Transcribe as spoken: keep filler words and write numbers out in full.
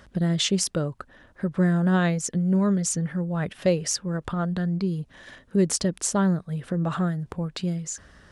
But as she spoke, her brown eyes, enormous in her white face, were upon Dundee, who had stepped silently from behind the portieres.